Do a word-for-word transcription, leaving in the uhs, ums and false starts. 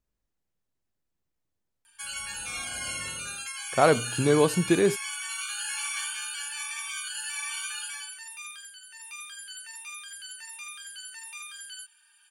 Cara, que negócio interessante.